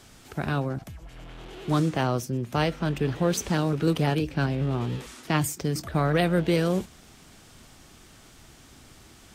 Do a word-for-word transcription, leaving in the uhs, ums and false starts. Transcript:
per hour. one thousand five hundred horsepower Bugatti Chiron, fastest car ever built.